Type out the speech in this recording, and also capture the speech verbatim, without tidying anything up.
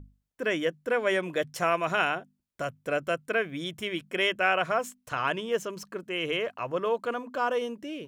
यत्र यत्र वयं गच्छामः तत्र तत्र वीथिविक्रेतारः स्थानीयसंस्कृतेः अवलोकनं कारयन्ति।